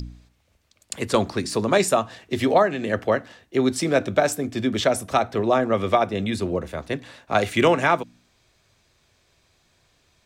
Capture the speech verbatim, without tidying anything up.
its own kli. So Lemaisa, if you are in an airport, it would seem that the best thing to do b'shas l'tchak to rely on Rav Ovadia and use a water fountain. Uh, if you don't have a